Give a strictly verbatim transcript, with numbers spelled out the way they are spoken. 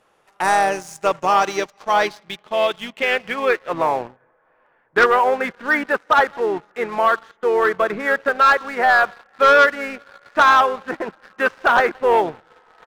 as the body of Christ, because you can't do it alone. There were only three disciples in Mark's story, but here tonight we have thirty thousand disciples.